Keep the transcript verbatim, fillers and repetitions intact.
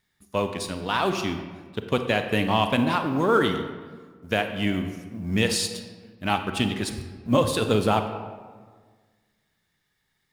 Focus and allows you to put that thing off and not worry that you've missed an opportunity, because most of those op